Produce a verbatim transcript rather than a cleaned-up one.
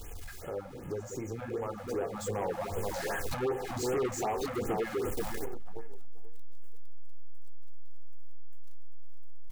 जैसे seasonal demand जो आपने सुना होगा तो उसके हिसाब से